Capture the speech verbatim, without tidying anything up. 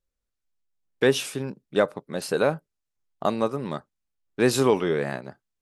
Beş film yapıp mesela, anladın mı? Rezil oluyor yani.